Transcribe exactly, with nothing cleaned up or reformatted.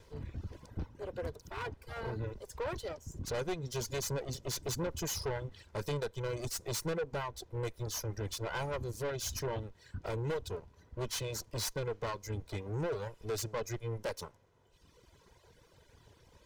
A little bit of the vodka. Mm-hmm. It's gorgeous. So I think just this is it's, it's not too strong. I think that, you know, it's it's not about making strong drinks. Now, I have a very strong uh, motto, which is it's not about drinking more, it's about drinking better.